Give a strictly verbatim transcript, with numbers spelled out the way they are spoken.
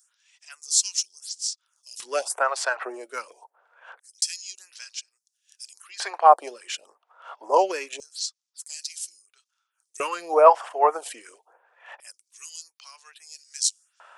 and the socialists of less than a century ago. Continued invention, an increasing population, low wages, scanty food, growing wealth for the few, and growing poverty and misery